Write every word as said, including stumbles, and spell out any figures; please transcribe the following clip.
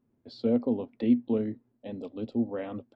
A circle of deep blue and the little round